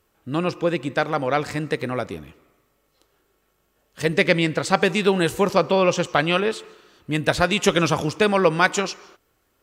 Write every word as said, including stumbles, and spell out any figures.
No nos puede quitar la moral gente que no la tiene. Gente que mientras ha pedido un esfuerzo a todos los españoles, mientras ha dicho que nos ajustemos los machos,